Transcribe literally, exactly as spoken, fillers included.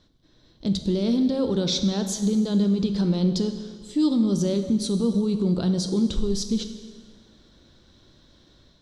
Entblähende oder schmerzlindernde Medikamente führen nur selten zur Beruhigung eines untröstlich